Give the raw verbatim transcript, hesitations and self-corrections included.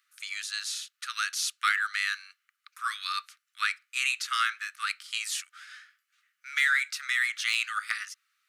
fuses to let Spider-Man grow up. Like, any time that, like, he's married to Mary Jane or has